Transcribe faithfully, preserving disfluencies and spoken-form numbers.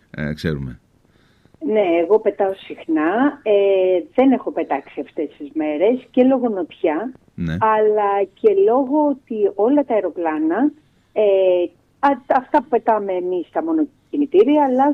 ε, ξέρουμε. Ναι, εγώ πετάω συχνά. Ε, δεν έχω πετάξει αυτές τις μέρες και λόγω νοτιά, ναι. αλλά και λόγω ότι όλα τα αεροπλάνα, ε, α, αυτά που πετάμε εμείς στα μονοκινητήρια, αλλάζουν